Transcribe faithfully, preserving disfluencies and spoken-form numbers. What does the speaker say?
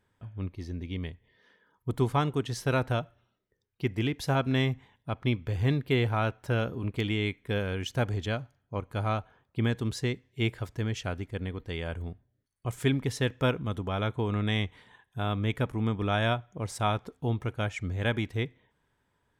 उनकी ज़िंदगी में। वो तूफ़ान कुछ इस तरह था कि दिलीप साहब ने अपनी बहन के हाथ उनके लिए एक रिश्ता भेजा और कहा कि मैं तुमसे एक हफ़्ते में शादी करने को तैयार हूँ। और फिल्म के सेट पर मधुबाला को उन्होंने मेकअप रूम में बुलाया और साथ ओम प्रकाश मेहरा भी थे।